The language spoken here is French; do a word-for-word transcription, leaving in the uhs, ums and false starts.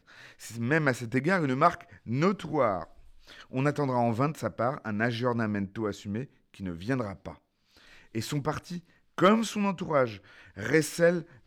C'est même à cet égard une marque notoire. On attendra en vain de sa part un aggiornamento assumé qui ne viendra pas. Et son parti, comme son entourage, recèle